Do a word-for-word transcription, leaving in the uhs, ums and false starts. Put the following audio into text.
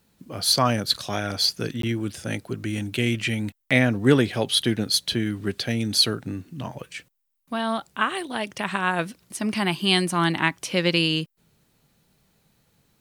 a science class that you would think would be engaging and really help students to retain certain knowledge? Well, I like to have some kind of hands-on activity.